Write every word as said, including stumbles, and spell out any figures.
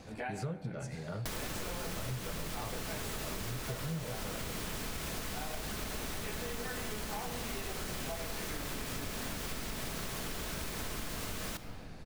Wir sollten daher gemeinsame Arbeit für eine Operative.